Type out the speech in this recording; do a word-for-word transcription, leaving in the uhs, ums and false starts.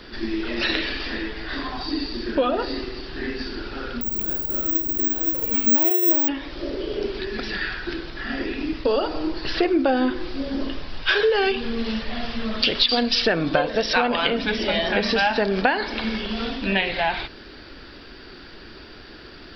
What? Lola. What? Simba. Hello. Which one's Simba? This that one, one is. This, yeah. This is Simba. No, there.